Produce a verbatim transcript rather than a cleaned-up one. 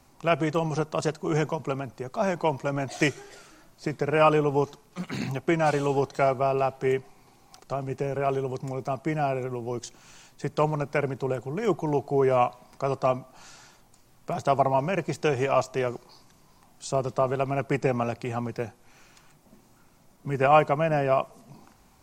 läpi tuommoiset asiat kuin yhden komplementti ja kahden komplementti. Sitten reaaliluvut ja binääriluvut käydään läpi, tai miten reaaliluvut muutetaan binääriluvuiksi. Sitten tuommoinen termi tulee kuin liukuluku ja katsotaan, päästään varmaan merkistöihin asti ja saatetaan vielä mennä pitemmällekin ihan miten, miten aika menee. Ja